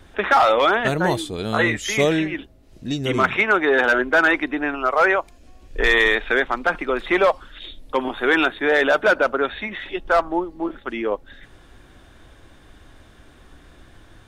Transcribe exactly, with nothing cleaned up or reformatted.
Despejado, ¿eh? Hermoso, ahí, ¿no? Ahí, sí, sol sí. lindo. Imagino lindo. Que desde la ventana ahí que tienen en la radio eh, se ve fantástico el cielo, como se ve en la ciudad de La Plata, pero sí, sí está muy, muy frío.